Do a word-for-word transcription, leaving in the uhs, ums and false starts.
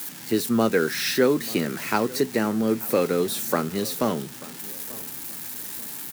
His mother showed him how to download photos from his phone.